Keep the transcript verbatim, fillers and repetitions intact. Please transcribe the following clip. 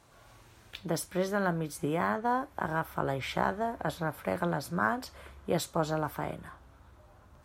Després de la migdiada, agafa l'aixada, es refrega les mans i es posa a la faena.